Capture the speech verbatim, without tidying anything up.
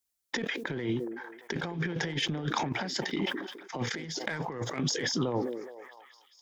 Typically, the computational complexity for these algorithms is low.